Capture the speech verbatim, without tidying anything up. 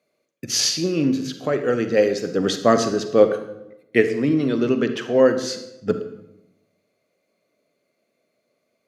it seems, it's quite early days, that the response to this book is leaning a little bit towards the